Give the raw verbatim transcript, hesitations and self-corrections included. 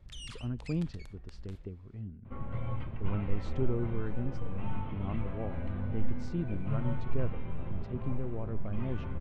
was unacquainted with the state they were in. But when they stood over against them, beyond the wall, they could see them running together and taking their water by measure,